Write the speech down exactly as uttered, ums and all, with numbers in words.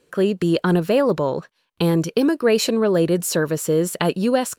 be unavailable, and immigration-related services at U S